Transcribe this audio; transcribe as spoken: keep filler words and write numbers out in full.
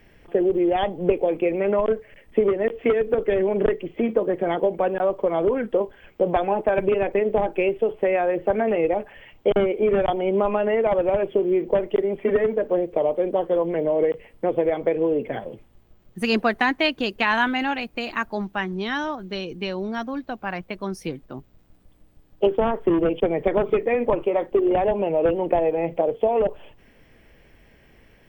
seguridad de cualquier menor, si bien es cierto que es un requisito que estén acompañados con adultos, pues vamos a estar bien atentos a que eso sea de esa manera, eh, y de la misma manera, ¿verdad?, de surgir cualquier incidente, pues estar atentos a que los menores no se vean perjudicados. Así que es importante que cada menor esté acompañado de, de un adulto para este concierto. Eso es así. De hecho, en este concierto, en cualquier actividad, los menores nunca deben estar solos.